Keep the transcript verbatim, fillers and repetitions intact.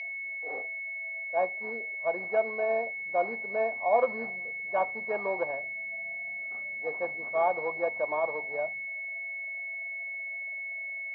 क्या कि हरिजन में, दलित में और भी जाति के लोग हैं, जैसे दुसाध हो गया, चमार हो गया,